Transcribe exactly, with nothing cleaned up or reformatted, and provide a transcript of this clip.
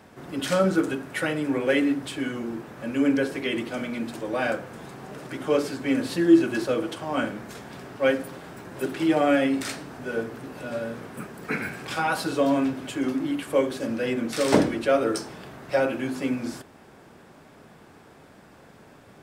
In terms of the training related to a new investigator coming into the lab, because there's been a series of this over time, right, the P I the, uh, passes on to each folks and they themselves to each other how to do things